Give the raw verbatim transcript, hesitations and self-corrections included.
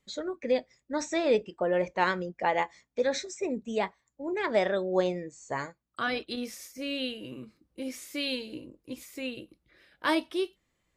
Yo no creo, no sé de qué color estaba mi cara, pero yo sentía una vergüenza. Ay, y sí, y sí, y sí. Ay, qué